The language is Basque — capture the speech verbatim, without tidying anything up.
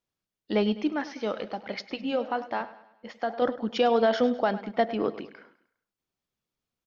Legitimazio eta prestigio falta ez dator gutxiagotasun kuantitatibotik.